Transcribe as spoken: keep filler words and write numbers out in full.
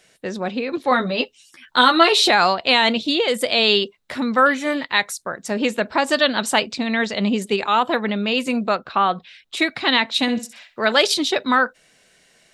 is what he informed me, on my show. And he is a conversion expert. So he's the president of Site Tuners, and he's the author of an amazing book called True Connections, Relationship Marketing